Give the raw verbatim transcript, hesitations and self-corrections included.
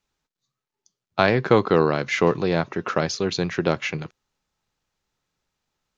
Iacocca arrived shortly after Chrysler's introduction of